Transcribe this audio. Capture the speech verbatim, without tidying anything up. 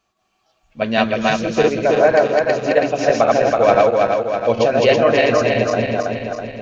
Baina fase zerbitzatuak ez dira fase bakarrekoak, otxandian noren zen.